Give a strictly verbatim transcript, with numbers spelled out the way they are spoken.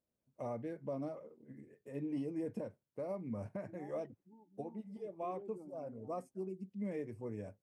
Abi bana elli yıl yeter. Tamam mı? Yani Yani bu, bu o bilgiye vakıf yani. meseleyle Rastgele gitmiyor herif oraya.